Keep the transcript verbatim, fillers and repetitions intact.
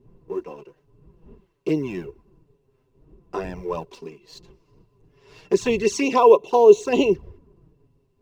or daughter. In you, I am well pleased. And so you just see how what Paul is saying,